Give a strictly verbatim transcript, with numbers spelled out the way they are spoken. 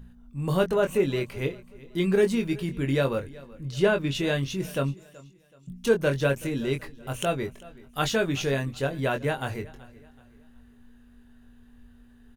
महत्वाचे लेख हे इंग्रजी विकिपीडियावर ज्या विषयांशी संबंधित उच्च दर्जाचे लेख असावेत अशा विषयांच्या याद्या आहेत.